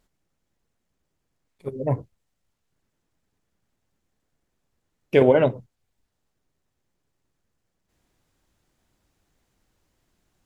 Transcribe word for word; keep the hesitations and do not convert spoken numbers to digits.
Qué bueno, qué bueno.